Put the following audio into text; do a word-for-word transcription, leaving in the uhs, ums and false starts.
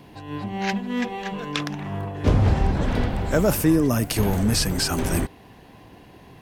Ever feel like you're missing something?